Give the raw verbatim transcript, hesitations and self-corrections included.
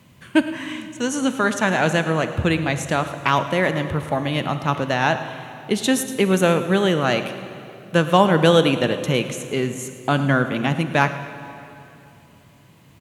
So this is the first time that I was ever like putting my stuff out there and then performing it on top of that. It's just, it was a really like, the vulnerability that it takes is unnerving. I think back